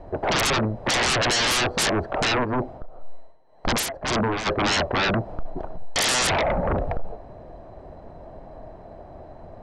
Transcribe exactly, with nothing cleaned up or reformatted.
The time is crazy. It's going to be looking at,